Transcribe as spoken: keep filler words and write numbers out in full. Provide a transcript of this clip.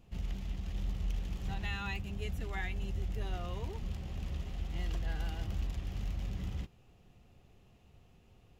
So now I can get to where I need to go. And uh,